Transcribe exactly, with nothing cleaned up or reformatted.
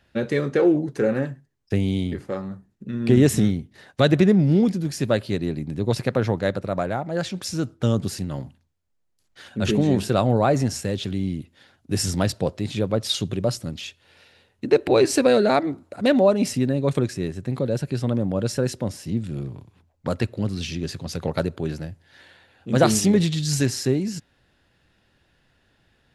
Né, tem até o Ultra, né? Que Sim. fala. Porque aí, Uhum. assim, vai depender muito do que você vai querer ali, entendeu? Qual você quer pra jogar e pra trabalhar, mas acho que não precisa tanto assim, não. Acho que um, Entendi. sei lá, um Ryzen sete ali, desses mais potentes, já vai te suprir bastante. E depois você vai olhar a memória em si, né? Igual eu falei com você, você tem que olhar essa questão da memória, se ela é expansível, bater quantos gigas você consegue colocar depois, né? Mas acima Entendi. de dezesseis